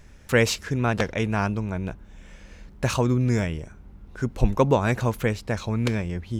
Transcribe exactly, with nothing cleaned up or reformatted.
เฟรชขึ้นมาจากไอ้น้ำตรงนั้นอ่ะแต่เขาดูเหนื่อยอ่ะคือผมก็บอกให้เขาเฟรชแต่เขาเหนื่อยอ่ะพี่